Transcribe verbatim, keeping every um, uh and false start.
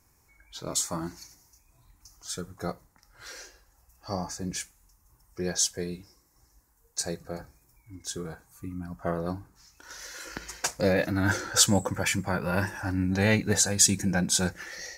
So that's fine. So we've got half inch B S P taper into a female parallel, uh, and a, a small compression pipe there, and they, this A C condenser